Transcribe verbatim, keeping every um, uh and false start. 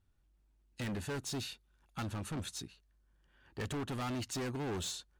Ende vierzig, Anfang fünfzig. Der Tote war nicht sehr groß,